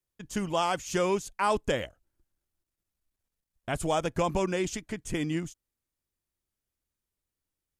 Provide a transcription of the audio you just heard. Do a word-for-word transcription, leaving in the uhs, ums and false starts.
to live shows out there. That's why the Gumbo Nation continues